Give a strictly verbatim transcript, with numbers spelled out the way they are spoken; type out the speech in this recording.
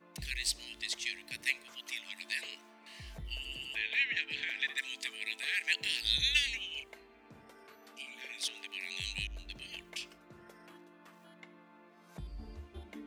Karismatisk kyrka, tänk att få tillhöra den. Halleluja, vad härligt det måste vara där med alla når. Om Herrens underbara namn var underbart.